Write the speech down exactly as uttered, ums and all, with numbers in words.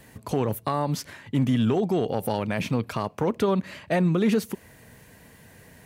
coat of arms in the logo of our national car, Proton, and Malaysia's